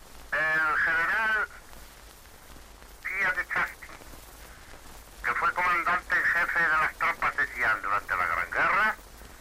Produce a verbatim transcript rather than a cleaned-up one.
El general Díaz de Chasqui, que fue comandante en jefe de las tropas de Xi'an durante la Gran Guerra,